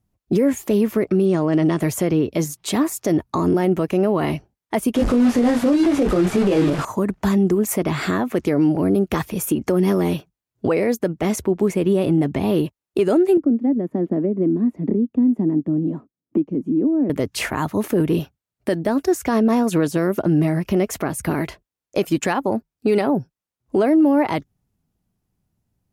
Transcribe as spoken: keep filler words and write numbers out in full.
Your favorite meal in another city is just an online booking away. Así que conocerás dónde se consigue el mejor pan dulce to have with your morning cafecito en L A. Where's the best pupusería in the Bay? Y dónde encontrar la salsa verde más rica en San Antonio. Because you're the travel foodie. The Delta SkyMiles Reserve American Express card. If you travel, you know. Learn more at